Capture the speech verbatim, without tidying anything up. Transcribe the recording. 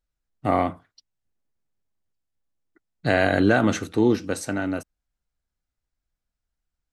اه. آه لا، ما شفتوش، بس انا انا